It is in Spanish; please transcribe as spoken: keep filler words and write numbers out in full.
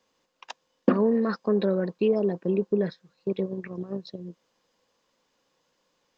Aún más controvertida, la película sugiere un romance entre Tina y Ted.